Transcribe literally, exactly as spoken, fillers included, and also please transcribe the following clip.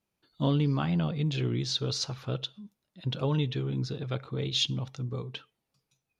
Only minor injuries were suffered, and only during the evacuation of the boat.